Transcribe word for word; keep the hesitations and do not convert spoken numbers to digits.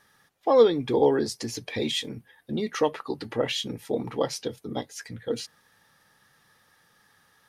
Following Dora's dissipation, a new tropical depression formed west of the Mexican coast.